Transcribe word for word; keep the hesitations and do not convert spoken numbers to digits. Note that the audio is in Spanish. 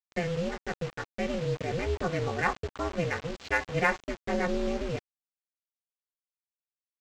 tendría a satisfacer el incremento demográfico de la isla gracias a la minería.